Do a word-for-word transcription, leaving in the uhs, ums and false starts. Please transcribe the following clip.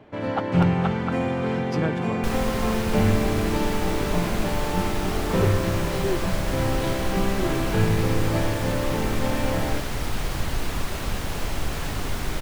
지난 주말.